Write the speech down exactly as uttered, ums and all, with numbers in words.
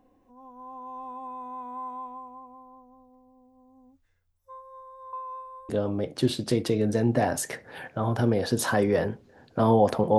个美就是这这个 Zendesk，然后他们也是裁员，然后我同我